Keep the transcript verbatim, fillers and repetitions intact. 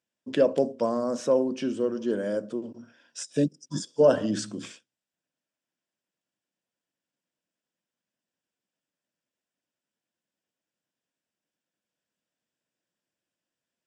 que a poupança ou o tesouro direto sem se expor a riscos.